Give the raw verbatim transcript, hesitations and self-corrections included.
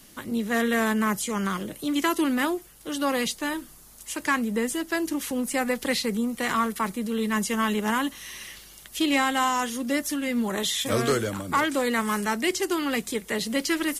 la nivel național. Invitatul meu își dorește să candideze pentru funcția de președinte al Partidului Național Liberal, filiala județului Mureș. Al doilea mandat. Al doilea mandat. De ce, domnule Chirteș? De ce vreți